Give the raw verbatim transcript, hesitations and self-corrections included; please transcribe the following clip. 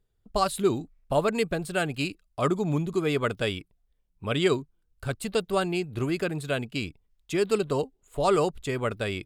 పాస్లు పవర్ని పెంచడానికి అడుగు ముందుకు వేయబడతాయి మరియు ఖచ్చితత్వాన్ని ధృవీకరించడానికి చేతులతో ఫాలో అప్ చేయబడతాయి.